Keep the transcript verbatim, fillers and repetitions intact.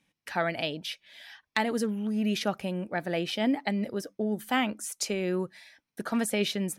current age. And it was a really shocking revelation. And it was all thanks to the conversations